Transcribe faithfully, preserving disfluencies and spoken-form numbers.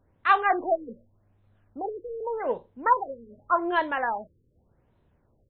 เอาเงินคุณไม่ได้ไม่อยู่ไม่เป็นไรเอาเงินมาเลย